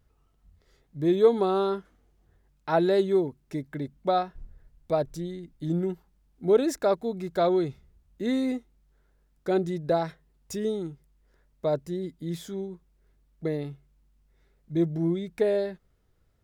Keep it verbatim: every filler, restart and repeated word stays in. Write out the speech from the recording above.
Beyoma aleyo kekrikpa pati inu. Moris kaku gikawe i kandidati pati isu kpen bebuike